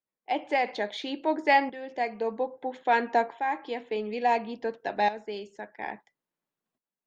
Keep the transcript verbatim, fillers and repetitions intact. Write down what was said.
Egyszer csak sípok zendültek, dobok puffantak, fáklyafény világította be az éjszakát.